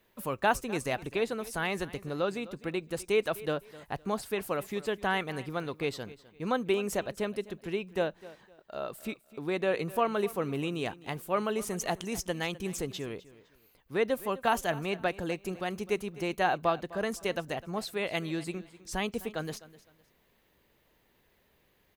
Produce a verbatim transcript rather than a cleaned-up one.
Forecasting is the application of science and technology to predict the state of the atmosphere for a future time and a given location. Human beings have attempted to predict the uh, weather informally for millennia, and formally since at least the nineteenth century. Weather forecasts are made by collecting quantitative data about the current state of the atmosphere and using scientific understanding.